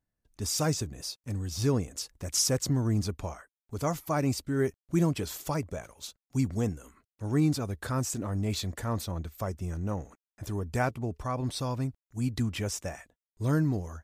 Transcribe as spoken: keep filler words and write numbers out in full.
decisiveness, and resilience that sets Marines apart. With our fighting spirit, we don't just fight battles, we win them. Marines are the constant our nation counts on to fight the unknown. And through adaptable problem solving, we do just that. Learn more